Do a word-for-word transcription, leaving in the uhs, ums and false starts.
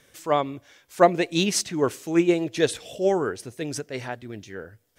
from, from the east who were fleeing just horrors, the things that they had to endure.